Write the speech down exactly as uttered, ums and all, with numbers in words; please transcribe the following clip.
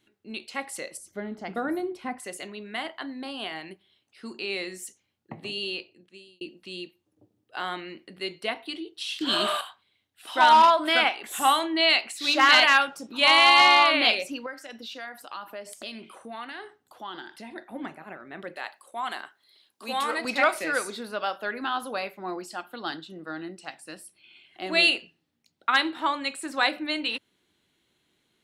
New Texas. Vernon, Texas. Vernon, Texas. And we met a man who is the the the um the deputy chief from Paul Nix. From, Paul Nix. We Shout met. out to Paul Yay. Nix. He works at the sheriff's office in Quanah. Quanah. Did I ever, oh my god, I remembered that. Quanah. We, Quanah, dro we drove through it, which was about thirty miles away from where we stopped for lunch in Vernon, Texas. And Wait, we, I'm Paul Nix's wife, Mindy.